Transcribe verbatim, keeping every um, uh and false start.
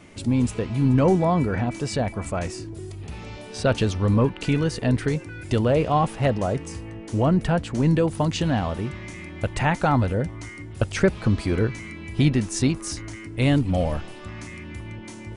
This means that you no longer have to sacrifice, such as remote keyless entry, delay off headlights, one-touch window functionality, a tachometer, a trip computer, heated seats, and more.